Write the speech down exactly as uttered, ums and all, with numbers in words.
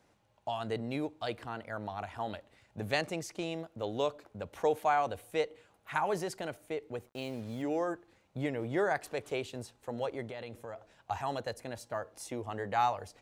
on the new Icon Airmada helmet. The venting scheme, the look, the profile, the fit, how is this going to fit within your, you know, your expectations from what you're getting for a, a helmet that's going to start two hundred dollars?